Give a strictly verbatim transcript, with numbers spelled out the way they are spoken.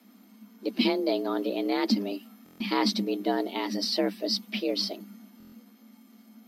Depending on the anatomy, it has to be done as a surface piercing.